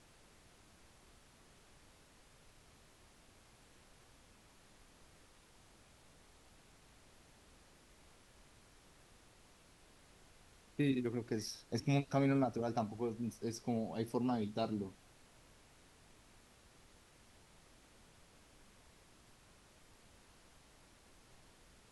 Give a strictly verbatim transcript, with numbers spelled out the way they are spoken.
Sí, yo creo que es, es como un camino natural, tampoco es, es como hay forma de evitarlo.